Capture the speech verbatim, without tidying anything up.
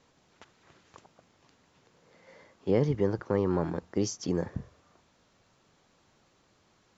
я ребенок моей мамы кристина